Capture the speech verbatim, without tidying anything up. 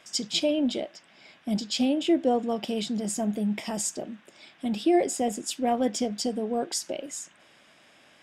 to change it, and to change your build location to something custom. And here it says it's relative to the workspace.